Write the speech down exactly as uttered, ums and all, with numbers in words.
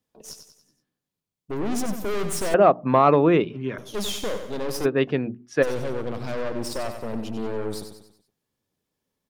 The reason Ford set up Model E yes. is sure, you know, so that they can say, hey, we're going to hire all these software engineers.